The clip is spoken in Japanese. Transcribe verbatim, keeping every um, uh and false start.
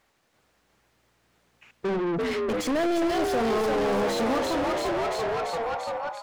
うん、ちなみにその仕事